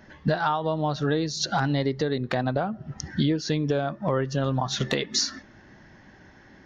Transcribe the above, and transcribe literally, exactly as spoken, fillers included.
The album was released unedited in Canada, using the original master tapes.